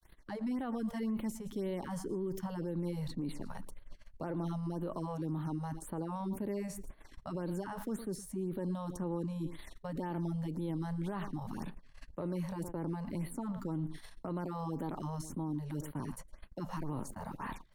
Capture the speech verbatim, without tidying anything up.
ای مهربانترین کسی که از او طلب مهر می شود، بر محمد و آل محمد سلام فرست و بر ضعف و سستی و ناتوانی و درماندگی من رحم آور و مهرت بر من احسان کن و مرا در آسمان لطفت و پرواز درآور.